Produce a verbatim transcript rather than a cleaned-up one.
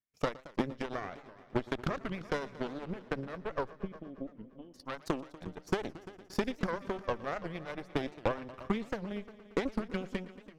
in July, which the company says will limit the number of people who can lease rentals in the city. City councils around the United States are increasingly introducing